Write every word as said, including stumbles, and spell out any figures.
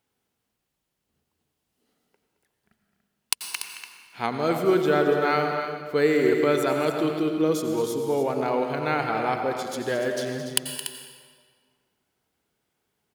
Hameviwo dzra ɖo na ƒe yeye ƒe zãmetoto kple subɔsubɔ wɔnawo hena ha la ƒe tsitsi ɖe edzi.